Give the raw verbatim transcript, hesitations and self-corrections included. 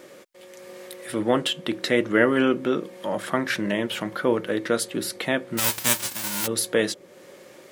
If I want to dictate variable or function names from code, I just use cap, no caps, and no space.